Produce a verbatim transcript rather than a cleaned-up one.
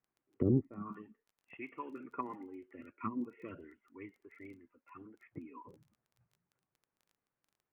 Dumbfounded, she told him calmly that a pound of feathers weighs the same as a pound of steel.